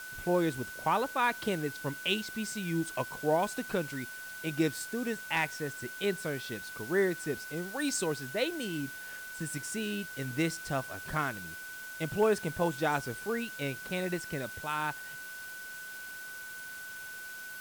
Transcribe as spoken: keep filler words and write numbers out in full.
employers with qualified candidates from H B C Us across the country and give students access to internships, career tips, and resources they need to succeed in this tough economy. Employers can post jobs for free, and candidates can apply